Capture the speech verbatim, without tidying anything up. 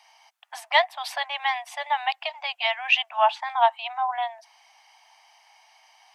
zgan ttwassan iman-nsen am wakken d agerruj i d-weṛten ɣef yimawlan-nsen.